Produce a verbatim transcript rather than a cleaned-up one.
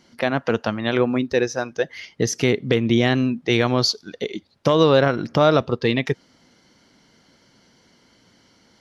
mexicana, pero también algo muy interesante es que vendían, digamos, eh, todo era, toda la proteína que